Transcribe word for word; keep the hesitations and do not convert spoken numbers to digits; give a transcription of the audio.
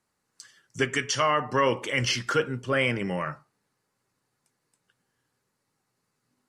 The guitar broke and she couldn't play anymore.